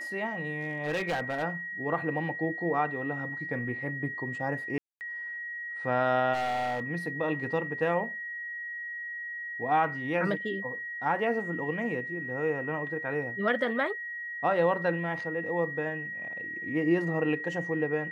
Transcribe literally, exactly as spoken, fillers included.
بس يعني رجع بقى وراح لماما كوكو وقعد يقول لها ابوكي كان بيحبك ومش عارف ايه. فمسك بقى الجيتار بتاعه وقعد عمل يعزف. فيه ايه؟ قعد يعزف الاغنيه دي اللي هي اللي انا قلت لك عليها. دي وردة المعي. اه يا ورده الماعي خلي القوه تبان، ي- يظهر اللي اتكشف واللي بان.